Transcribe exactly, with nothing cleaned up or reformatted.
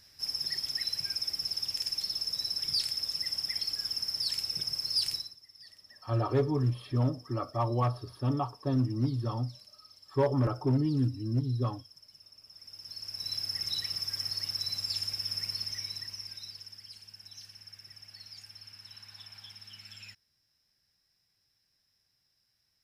À la Révolution, la paroisse Saint-Martin du Nizan forme la commune du Nizan.